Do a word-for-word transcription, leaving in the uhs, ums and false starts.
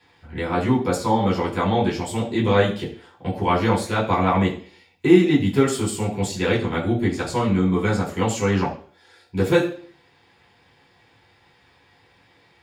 les radios passant majoritairement des chansons hébraïques, encouragées en cela par l'armée. Et les Beatles se sont considérés comme un groupe exerçant une mauvaise influence sur les gens. De fait,